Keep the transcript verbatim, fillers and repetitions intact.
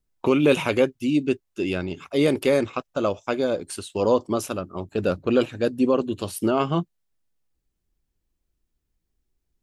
كل الحاجات دي بت يعني ايا كان، حتى لو حاجة اكسسوارات مثلا او كده، كل الحاجات دي برضو تصنيعها.